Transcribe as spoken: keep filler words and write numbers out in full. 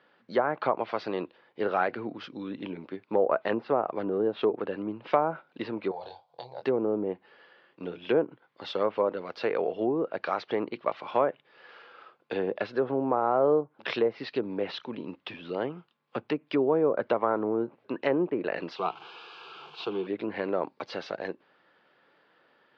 Jeg kommer fra sådan en, et rækkehus ude i Lyngby, hvor ansvar var noget, jeg så, hvordan min far ligesom gjorde det. Og det var noget med noget løn, og sørge for, at der var tag over hovedet, at græsplænen ikke var for høj. Øh, altså det var sådan nogle meget klassiske maskuline dyder, ikke? Og det gjorde jo, at der var noget, den anden del af ansvar, som i virkeligheden handler om at tage sig af